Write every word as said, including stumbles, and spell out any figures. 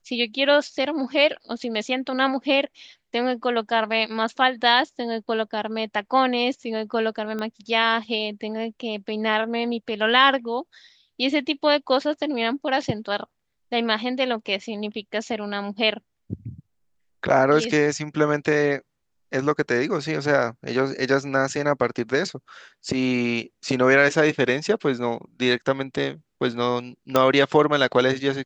Si yo quiero ser mujer o si me siento una mujer, tengo que colocarme más faldas, tengo que colocarme tacones, tengo que colocarme maquillaje, tengo que peinarme mi pelo largo y ese tipo de cosas terminan por acentuar la imagen de lo que significa ser una mujer. Claro, es Y es, que simplemente es lo que te digo, sí, o sea, ellos, ellas nacen a partir de eso. Si, si no hubiera esa diferencia, pues no, directamente, pues no, no habría forma en la cual ellas